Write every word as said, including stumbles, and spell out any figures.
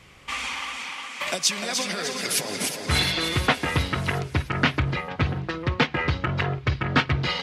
that you never heard before.